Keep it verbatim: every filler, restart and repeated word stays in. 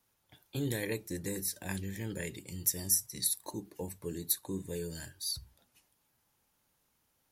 Indirect deaths are driven by the intensity, scope of political violence.